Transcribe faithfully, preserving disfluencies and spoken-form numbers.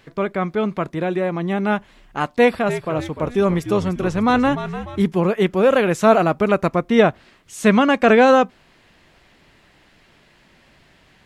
El actual campeón partirá el día de mañana a Texas, Texas para su partido amistoso entre semana, semana. Y, por, y poder regresar a la Perla Tapatía. Semana cargada